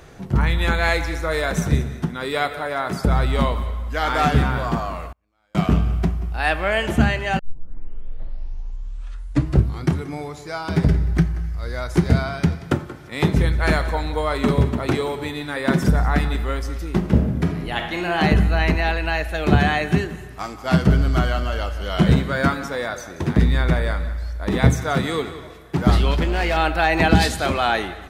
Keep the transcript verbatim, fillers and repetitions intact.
I know guys is what you see. In a yaka ya sa yo. Yada you I ever sign ya. Until the most high. Oh yes yeah. Ancient Aya Congo ayo ayo been in Ayasa University. Yakin I sign ya in I say Isis. Ang say been in Ayasa. Iba yang saya si. Ayanya layang. Ayasta yul. Yo been na yan tay ni Ayasta ulay.